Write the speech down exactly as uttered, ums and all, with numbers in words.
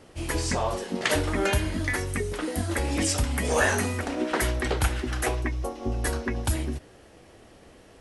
Salt and pepper. Get some oil.